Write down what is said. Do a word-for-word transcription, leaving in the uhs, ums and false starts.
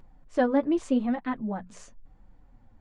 So let me see him at once.